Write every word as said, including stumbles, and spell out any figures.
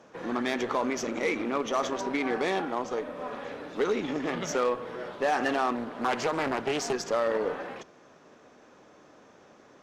And then my manager called me saying, hey, you know, Josh wants to be in your band. And I was like, really? And so, yeah, and then um, my drummer and my bassist are